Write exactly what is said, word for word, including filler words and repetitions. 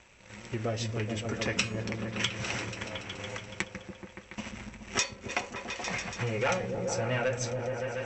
You're basically just protecting it. There you go. So now that's